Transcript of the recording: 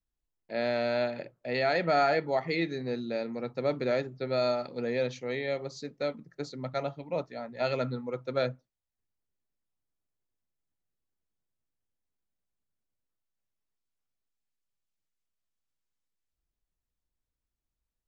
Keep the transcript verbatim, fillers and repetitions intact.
آه، هي عيبها عيب وحيد إن ال- المرتبات بتاعتها بتبقى قليلة شوية، بس أنت بتكتسب مكانها خبرات يعني أغلى من المرتبات.